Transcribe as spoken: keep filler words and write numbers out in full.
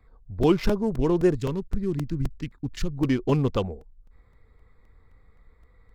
বৈশাগু বোড়োদের জনপ্রিয় ঋতুভিত্তিক উৎসবগুলির অন্যতম।